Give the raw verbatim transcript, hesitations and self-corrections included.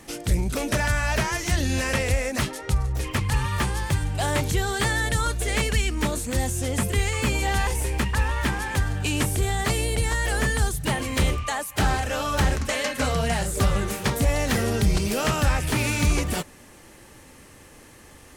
te encontrara ahí en la arena. Cayó la noche y vimos las estrellas y se alinearon los planetas para robarte el corazón. Te lo digo bajito.